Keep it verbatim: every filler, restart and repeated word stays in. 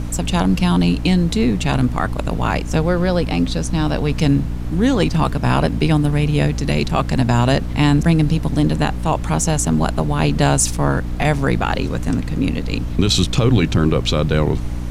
of Chatham County into Chatham Parkway the White. So we're really anxious now that we can really talk about it, be on the radio today talking about it, and bringing people into that thought process and what the White does for everybody within the community. This is totally turned upside down with